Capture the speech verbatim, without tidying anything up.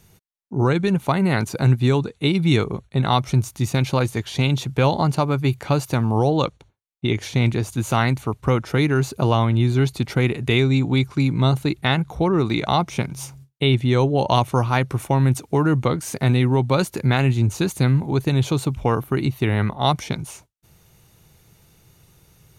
Ribbon Finance unveiled Avio, an options decentralized exchange built on top of a custom rollup. The exchange is designed for pro traders, allowing users to trade daily, weekly, monthly, and quarterly options. Avio will offer high-performance order books and a robust managing system with initial support for Ethereum options.